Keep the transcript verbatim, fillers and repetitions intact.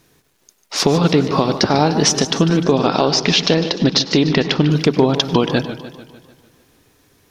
Vor dem Portal ist der Tunnelbohrer ausgestellt, mit dem der Tunnel gebohrt wurde.